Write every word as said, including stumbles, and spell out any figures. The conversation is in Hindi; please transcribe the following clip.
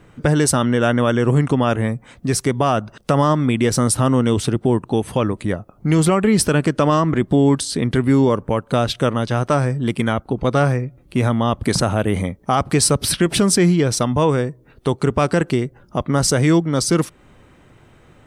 पहले सामने लाने वाले रोहिन कुमार हैं, जिसके बाद तमाम मीडिया संस्थानों ने उस रिपोर्ट को फॉलो किया। न्यूज़ लॉन्ड्री इस तरह के तमाम रिपोर्ट्स, इंटरव्यू और पॉडकास्ट करना चाहता है, लेकिन आपको पता है कि हम आपके सहारे हैं। आपके सब्सक्रिप्शन से ही यह संभव है, तो कृपा करके अपना सहयोग न सिर्फ